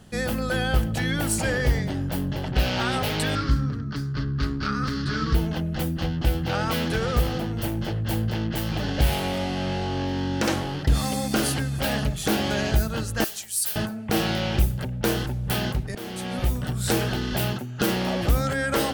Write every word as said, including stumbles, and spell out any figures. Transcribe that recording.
left to say I'm doomed, I'm doomed, I'm doomed. All this revenge letters that you send.